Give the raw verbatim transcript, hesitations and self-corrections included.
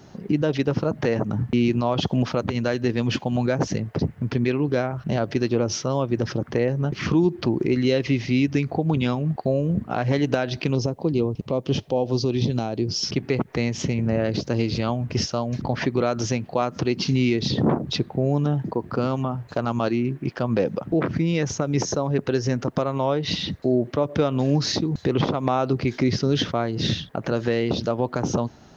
e da vida fraterna. E nós, como fraternidade, devemos comungar sempre. Em primeiro lugar, é a vida de oração, a vida fraterna. Fruto, ele é vivido em comunhão com a realidade que nos acolheu, os próprios povos originários que pertencem, né, a esta região, que são configurados em quatro etnias: Ticuna, Cocama, Canamari e Cambeba. Por fim, essa missão representa para nós o próprio anúncio pelo chamado que Cristo nos faz, através da vocação